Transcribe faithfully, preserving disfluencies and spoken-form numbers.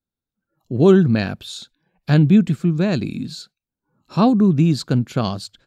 world maps, and beautiful valleys. How do these contrast